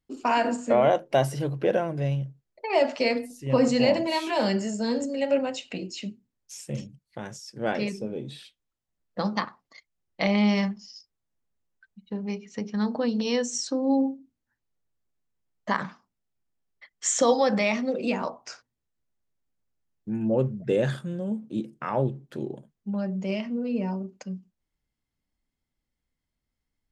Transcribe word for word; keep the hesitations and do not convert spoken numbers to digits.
Fácil. Ela tá se recuperando, hein? É, porque Cinco Cordilheira me lembra pontos. Andes, Andes me lembra Machu Picchu. Sim, fácil. Vai, sua Ok, vez. então tá. É, deixa eu ver que isso aqui eu não conheço. Tá. Sou moderno e alto. Moderno e alto. Moderno e alto.